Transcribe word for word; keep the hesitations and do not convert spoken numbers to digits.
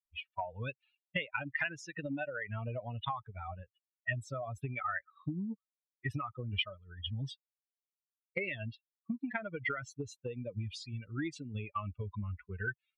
you should follow it. Hey, I'm kind of sick of the meta right now and I don't want to talk about it. And so I was thinking, all right, who is not going to Charlotte Regionals? And who can kind of address this thing that we've seen recently on Pokemon Twitter